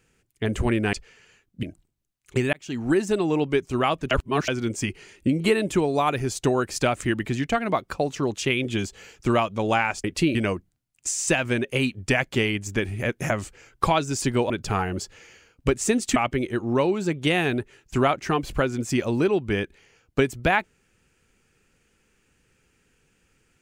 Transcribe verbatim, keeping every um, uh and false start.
and twenty nineteen. It had actually risen a little bit throughout the presidency. You can get into a lot of historic stuff here because you're talking about cultural changes throughout the last eighteen, you know, seven, eight decades that ha- have caused this to go on at times. But since dropping, it rose again throughout Trump's presidency a little bit, but it's back